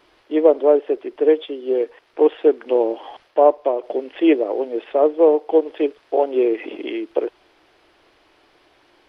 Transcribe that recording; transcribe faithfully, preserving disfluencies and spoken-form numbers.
Ivan dvadeset treći je posebno papa koncila, on je sazvao koncil, on je i